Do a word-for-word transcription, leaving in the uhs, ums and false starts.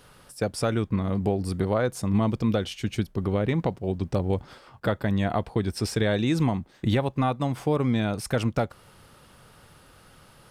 Абсолютно болт забивается. Но мы об этом дальше чуть-чуть поговорим по поводу того, как они обходятся с реализмом. Я вот на одном форуме, скажем так,